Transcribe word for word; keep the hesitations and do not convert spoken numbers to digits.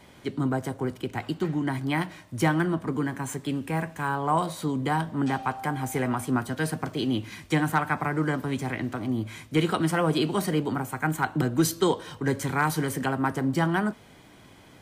membaca kulit kita. Itu gunanya jangan mempergunakan skincare kalau sudah mendapatkan hasil yang maksimal. Contohnya seperti ini. Jangan salah kaprah dulu dalam pembicaraan tentang ini. Jadi kok misalnya wajah ibu kok sudah ibu merasakan saat bagus tuh, udah cerah, sudah segala macam. Jangan